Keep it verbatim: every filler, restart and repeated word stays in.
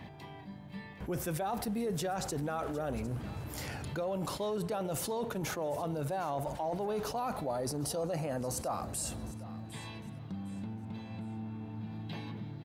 With the valve to be adjusted not running, go and close down the flow control on the valve all the way clockwise until the handle stops.